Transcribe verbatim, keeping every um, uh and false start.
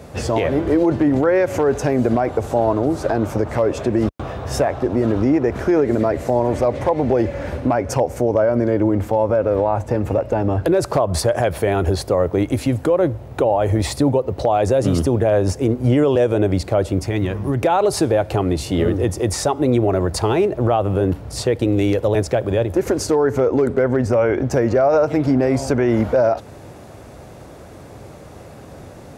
sign him. Yeah. It would be rare for a team to make the finals and for the coach to be sacked at the end of the year. They're clearly going to make finals. They'll probably make top four. They only need to win five out of the last ten for that demo. And as clubs have found historically, if you've got a guy who's still got the players, as mm. he still does in year eleven of his coaching tenure, regardless of outcome this year, mm. it's, it's something you want to retain rather than checking the, the landscape without him. Different story for Luke Beveridge though, T J. I think he needs to be... Uh,